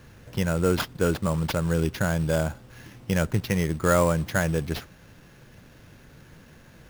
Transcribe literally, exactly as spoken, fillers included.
you know, those those moments I'm really trying to, you know, continue to grow and trying to just